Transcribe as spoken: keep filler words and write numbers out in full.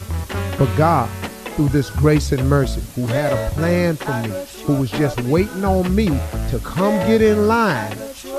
But God, through this grace and mercy, who had a plan for me, who was just waiting on me to come get in line